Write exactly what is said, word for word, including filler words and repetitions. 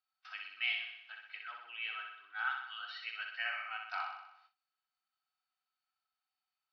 oferiment perquè no volia abandonar la seva terra natal.